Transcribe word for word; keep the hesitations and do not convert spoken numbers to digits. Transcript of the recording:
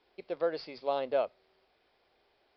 Keep the vertices lined up.